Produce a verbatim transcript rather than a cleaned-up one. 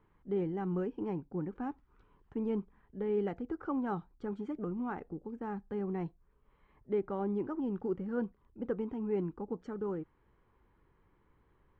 để làm mới hình ảnh của nước Pháp. Tuy nhiên, đây là thách thức không nhỏ trong chính sách đối ngoại của quốc gia Tây Âu này. Để có những góc nhìn cụ thể hơn, biên tập viên Thanh Huyền có cuộc trao đổi